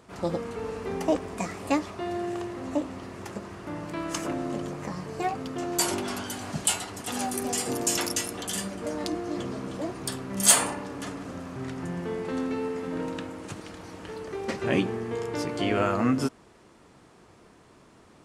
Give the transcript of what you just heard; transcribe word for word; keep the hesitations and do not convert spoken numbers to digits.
はい、どうぞ。はい。はい、次はあんず。